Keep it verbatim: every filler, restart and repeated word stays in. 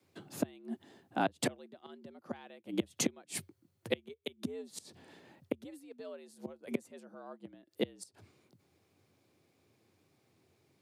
thing. Uh, it's totally undemocratic. It gives too much. It, it gives it gives the abilities. What I guess his or her argument is